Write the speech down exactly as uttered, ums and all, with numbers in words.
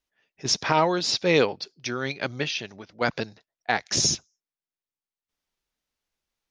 His powers failed during a mission with Weapon X.